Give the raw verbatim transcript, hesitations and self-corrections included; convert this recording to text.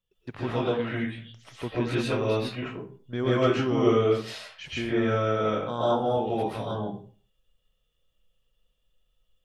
Des profondeurs plus, faut pas plaisir, ça va, c'est plus chaud. Mais ouais, ouais, du coup, euh, je fais euh, un membre, enfin un membre.